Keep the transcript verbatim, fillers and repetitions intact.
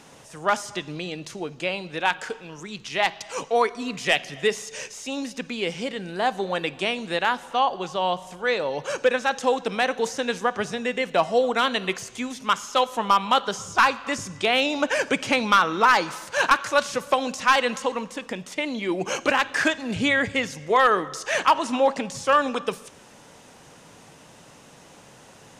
thrusted me into a game that I couldn't reject or eject. This seems to be a hidden level in a game that I thought was all thrill. But as I told the medical center's representative to hold on and excuse myself from my mother's sight, this game became my life. I clutched the phone tight and told him to continue, but I couldn't hear his words. I was more concerned with the